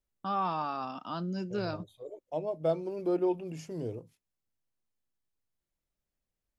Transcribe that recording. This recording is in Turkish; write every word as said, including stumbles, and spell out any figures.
Aa, Ondan anladım. sonra. Ama ben bunun böyle olduğunu düşünmüyorum.